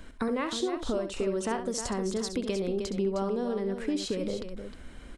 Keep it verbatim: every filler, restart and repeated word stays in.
Our national poetry was at this time just beginning to be well known and appreciated.